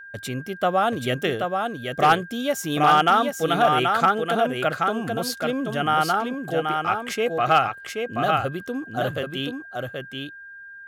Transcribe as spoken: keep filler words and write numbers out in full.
अचिन्तितवान् यत् प्रान्तीयसीमानां पुनः रेखाङ्कनं कर्तुं मुस्लिम् जनानां कोऽपि आक्षेपः न भवितुम् अर्हति।